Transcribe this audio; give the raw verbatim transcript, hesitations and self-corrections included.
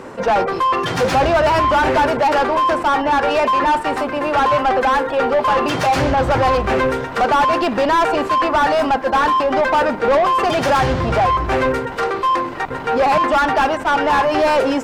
जाएगी। तो बड़ी और अहम जानकारी देहरादून से सामने आ रही है। बिना सीसीटीवी वाले मतदान केंद्रों पर भी पैनी नजर रहेगी। बता दें कि बिना सीसीटीवी वाले मतदान केंद्रों पर ड्रोन से निगरानी की जाएगी। यह जानकारी सामने आ रही है।